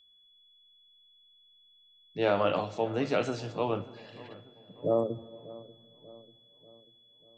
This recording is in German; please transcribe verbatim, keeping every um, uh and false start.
Ja, Mann, auch warum denke ich alles, dass ich eine Frau bin? Ja.